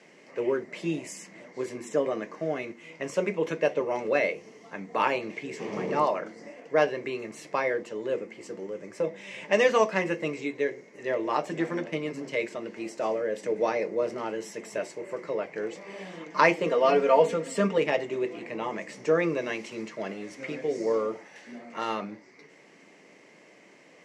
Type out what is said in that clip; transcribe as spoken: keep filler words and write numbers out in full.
The word peace was instilled on the coin, and some people took that the wrong way. I'm buying peace with my dollar, rather than being inspired to live a peaceable living. So, and there's all kinds of things. You, there, there are lots of different opinions and takes on the peace dollar as to why it was not as successful for collectors. I think a lot of it also simply had to do with economics. During the nineteen twenties, people were... Um,